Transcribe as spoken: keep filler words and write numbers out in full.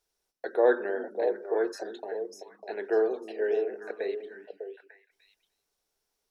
A gardener I employed sometimes, and a girl carrying a baby.